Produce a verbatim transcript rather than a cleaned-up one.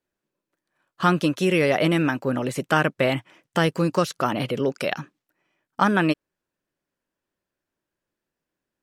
Hankin kirjoja enemmän kuin olisi tarpeen tai kuin koskaan ehdin lukea. Annani